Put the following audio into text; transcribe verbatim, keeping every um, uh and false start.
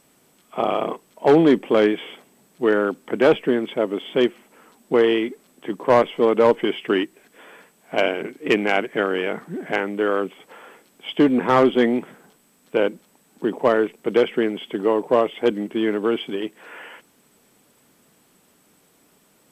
uh, only place where pedestrians have a safe way to cross Philadelphia Street uh, in that area. And there's student housing that requires pedestrians to go across heading to university.